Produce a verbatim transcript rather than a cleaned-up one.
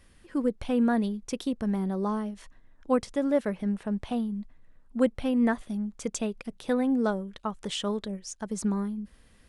who would pay money to keep a man alive or to deliver him from pain, would pay nothing to take a killing load off the shoulders of his mind.